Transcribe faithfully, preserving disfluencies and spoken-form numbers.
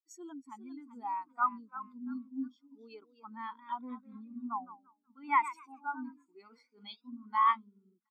सोलोंसानि लोगोआ गावनि गन्थंनि गुसुखौ एरख'ना आरो बिनि उनाव बै आसिखौ गावनि खुगायाव सोनायखौ नुना आं